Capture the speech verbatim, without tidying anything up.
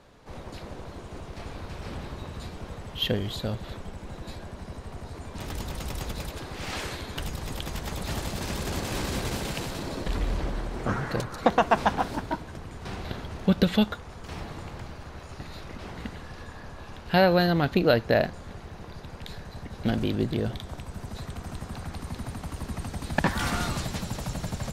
Show yourself. Oh, okay. What the fuck? How did I land on my feet like that? Might be a video.